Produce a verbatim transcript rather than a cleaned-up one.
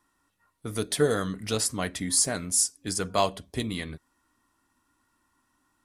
The term "just my two cents" is about opinion.